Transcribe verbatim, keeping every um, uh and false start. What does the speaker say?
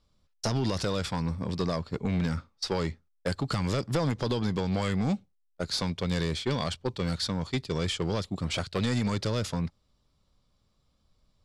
zabudla telefón v dodávke u mňa, svoj. Ja kúkam, ve- veľmi podobný bol môjmu, tak som to neriešil, až potom, jak som ho chytil, išiel volať, kúkam, však to nie je môj telefón.